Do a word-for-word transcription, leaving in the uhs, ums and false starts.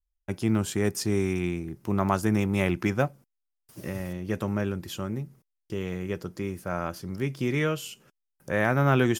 ανακοίνωση έτσι που να μας δίνει μια ελπίδα ε, για το μέλλον της Sony και για το τι θα συμβεί. Κυρίως, ε, αν αναλογιστούμε